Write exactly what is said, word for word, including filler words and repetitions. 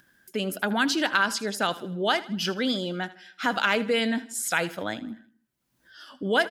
things, I want you to ask yourself, what dream have I been stifling? What